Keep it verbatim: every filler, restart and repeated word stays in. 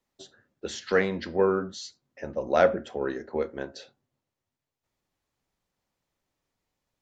the strange words, and the laboratory equipment.